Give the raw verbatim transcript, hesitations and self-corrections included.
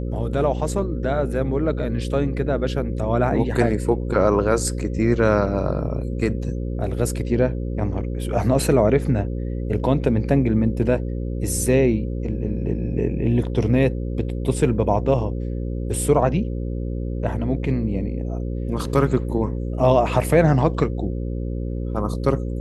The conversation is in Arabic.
ما هو ده لو حصل، ده زي ما بقول لك اينشتاين كده يا باشا، انت ولا اي ممكن حاجه. يفك ألغاز كتيرة جدا. الغاز كتيره، يا نهار اسود. احنا اصلا لو عرفنا الكوانتم انتانجلمنت ده، ازاي ال ال ال ال الالكترونات بتتصل ببعضها بالسرعه دي، احنا ممكن يعني، نخترق الكون. اه حرفيا هنهكر الكون. هنخترق